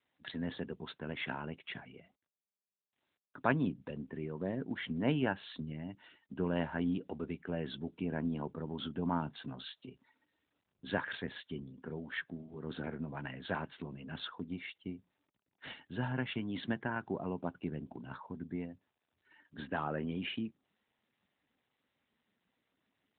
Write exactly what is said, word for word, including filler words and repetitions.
přinese do postele šálek čaje. K paní Bentryové už nejasně doléhají obvyklé zvuky ranního provozu domácnosti. Zachřestění kroužků, rozhrnované záclony na schodišti, zahrašení smetáku a lopatky venku na chodbě, vzdálenější